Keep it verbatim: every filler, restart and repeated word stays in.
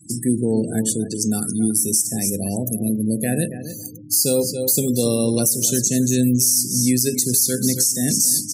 Google actually does not use this tag at all. They don't even look at it. So some of the lesser search engines use it to a certain extent.